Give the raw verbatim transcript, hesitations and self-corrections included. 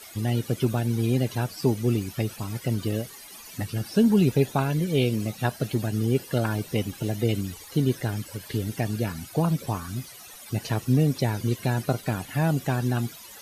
ในปัจจุบันนี้นะครับสูบบุหรี่ไฟฟ้ากันเยอะนะครับซึ่งบุหรี่ไฟฟ้านี่เองนะครับปัจจุบันนี้กลายเป็นประเด็นที่มีการถกเถียงกันอย่างกว้างขวางนะครับเนื่องจากมีการประกาศห้ามการนำ